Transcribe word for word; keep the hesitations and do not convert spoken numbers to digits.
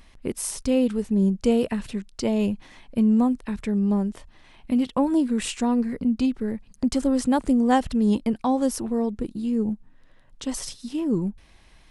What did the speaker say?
It stayed with me day after day, and month after month, and it only grew stronger and deeper until there was nothing left me in all this world but you. Just you.